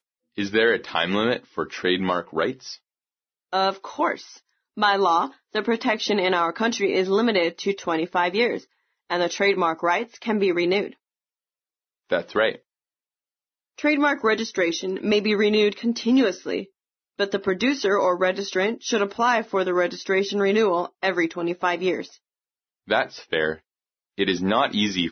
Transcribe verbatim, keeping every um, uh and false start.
Is there a time limit for trademark rights? Of course. By law, the protection in our country is limited to twenty-five years, and the trademark rights can be renewed. That's right. Trademark registration may be renewed continuously, but the producer or registrant should apply for the registration renewal every twenty-five years. That's fair. It is not easy